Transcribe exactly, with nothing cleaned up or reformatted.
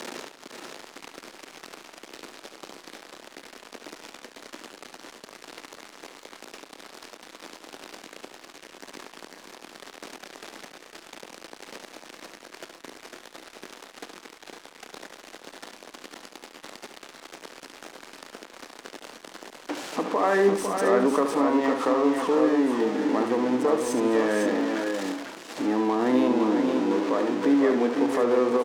Rapaz, a educação na minha casa foi mais ou menos assim, é, minha mãe, meu pai não pedia muito para fazer as